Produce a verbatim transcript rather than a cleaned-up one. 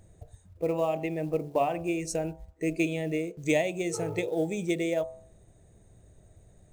ਪਰਿਵਾਰ ਦੇ ਮੈਂਬਰ ਬਾਹਰ ਗਏ ਸਨ ਅਤੇ ਕਈਆਂ ਦੇ ਵਿਆਹੇ ਗਏ ਸਨ ਅਤੇ ਉਹ ਵੀ ਜਿਹੜੇ ਆ